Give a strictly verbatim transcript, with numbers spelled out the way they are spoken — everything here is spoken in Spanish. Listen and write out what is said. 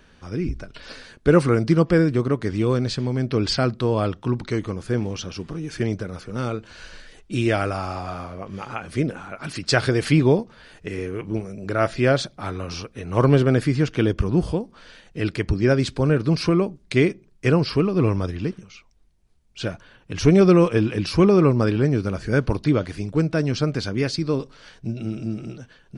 Madrid y tal. Pero Florentino Pérez yo creo que dio en ese momento el salto al club que hoy conocemos, a su proyección internacional y a la, a, en fin, a, al fichaje de Figo, eh, gracias a los enormes beneficios que le produjo el que pudiera disponer de un suelo que era un suelo de los madrileños. O sea, el sueño de lo, el, el suelo de los madrileños de la Ciudad Deportiva, que cincuenta años antes había sido mm,